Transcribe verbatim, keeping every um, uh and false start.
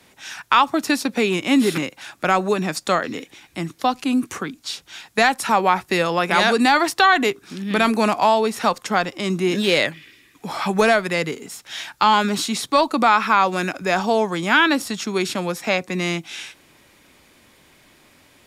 I'll participate in ending it, but I wouldn't have started it. And fucking preach. That's how I feel. Like, yep. I would never start it, mm-hmm. but I'm going to always help try to end it. Yeah. Whatever that is. Um, and she spoke about how when that whole Rihanna situation was happening,